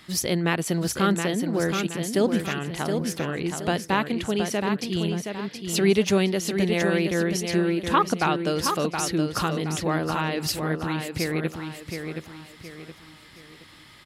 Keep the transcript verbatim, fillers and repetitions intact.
in Madison, Wisconsin, in Madison, where Wisconsin, she can still be found telling stories. Telling but back in twenty seventeen, Sarita joined us as the narrators to talk about those folks who come into our lives for a brief period of